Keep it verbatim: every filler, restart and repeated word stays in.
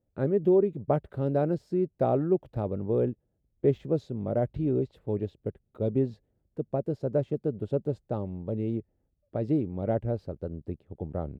امہِ دورٕکۍ بٹ خاندانس سۭتۍ تعلُق تھاون وٲلۍ پیشوس مراٹھی ٲسۍ فوجس پٮ۪ٹھ قٲبض تہٕ پتہٕ سداہ شیتھ دُستتھَ تام بنییہِ پزے مراٹھا سلطنتٕکۍ حکمران۔